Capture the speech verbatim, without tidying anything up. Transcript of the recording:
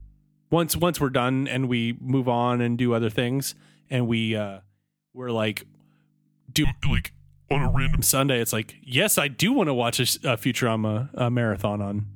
once once we're done and we move on and do other things, and we uh, we're like, do like on a random Sunday, it's like, yes, I do want to watch a, a Futurama uh, marathon on